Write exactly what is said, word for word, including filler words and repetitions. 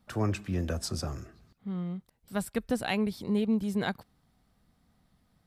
Faktoren spielen da zusammen. Hm. Was gibt es eigentlich neben diesen